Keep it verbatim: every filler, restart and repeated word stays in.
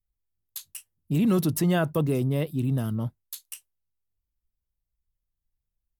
iri na otu tinye atọ ga-enye iri na anọ.